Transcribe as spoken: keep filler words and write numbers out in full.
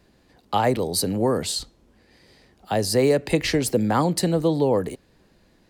idols, and worse. Isaiah pictures the mountain of the Lord